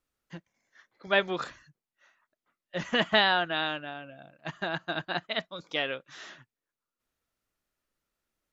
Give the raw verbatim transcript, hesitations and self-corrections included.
Como é burro. Não, não, não, não. Eu não quero.